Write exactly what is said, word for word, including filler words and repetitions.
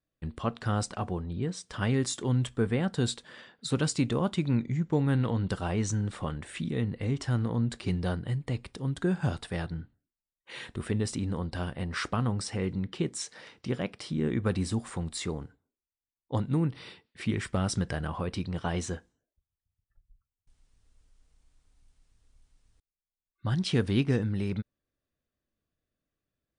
den Podcast abonnierst, teilst und bewertest, sodass die dortigen Übungen und Reisen von vielen Eltern und Kindern entdeckt und gehört werden. Du findest ihn unter Entspannungshelden Kids direkt hier über die Suchfunktion. Und nun viel Spaß mit deiner heutigen Reise. Manche Wege im Leben